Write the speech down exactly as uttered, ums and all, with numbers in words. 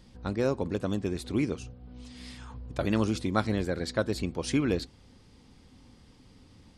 han quedado completamente destruidos. También hemos visto imágenes de rescates imposibles.